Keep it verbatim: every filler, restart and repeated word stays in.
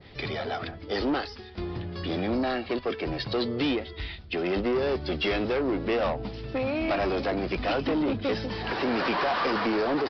Querida Laura, es más, viene un ángel porque en estos días yo vi el video de tu gender reveal. Sí. Para los damnificados del I C E S, que significa el video donde